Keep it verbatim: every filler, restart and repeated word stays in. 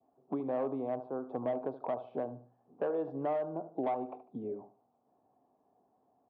we know the answer to Micah's question. There is none like you.